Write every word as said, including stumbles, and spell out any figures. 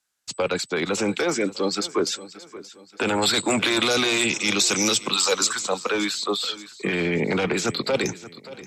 para expedir la sentencia. Entonces, pues, tenemos que cumplir la ley y los términos procesales que están previstos eh, en la ley estatutaria.